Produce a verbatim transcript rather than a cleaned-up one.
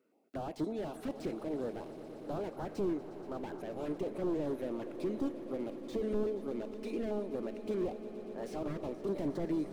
Đó chính là phát triển con người bạn. Đó là quá trình mà bạn phải hoàn thiện con người về mặt kiến thức, về mặt chuyên môn, về mặt kỹ năng, về mặt kinh nghiệm. À, sau đó bằng tinh thần cho đi